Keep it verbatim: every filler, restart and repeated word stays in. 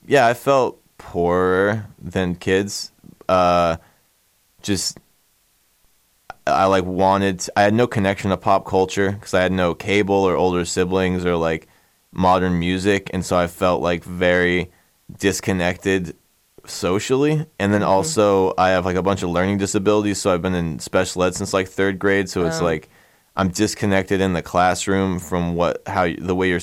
yeah, I felt poorer than kids. Uh, just, I like wanted, to, I had no connection to pop culture because I had no cable or older siblings or like modern music. And so I felt like very disconnected socially. And then mm-hmm. also I have like a bunch of learning disabilities. So I've been in special ed since like third grade. So it's oh. like I'm disconnected in the classroom from what, how the way you're